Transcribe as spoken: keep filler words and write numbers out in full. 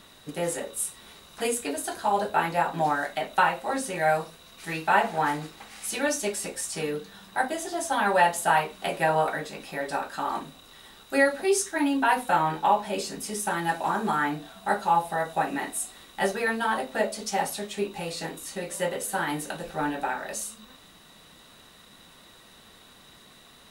visits. Please give us a call to find out more at five four zero, three five one, zero six six two or visit us on our website at goa urgent care dot com. We are pre-screening by phone all patients who sign up online or call for appointments, as we are not equipped to test or treat patients who exhibit signs of the coronavirus.